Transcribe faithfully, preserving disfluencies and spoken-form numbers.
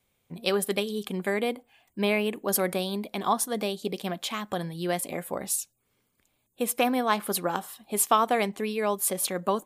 It was the day he converted, married, was ordained, and also the day he became a chaplain in the U S Air Force. His family life was rough. His father and three-year-old sister both